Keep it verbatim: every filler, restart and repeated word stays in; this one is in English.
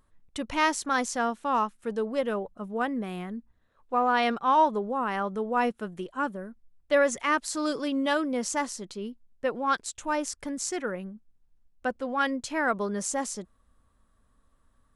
to pass myself off for the widow of one man, while I am all the while the wife of the other, there is absolutely no necessity that wants twice considering, but the one terrible necessity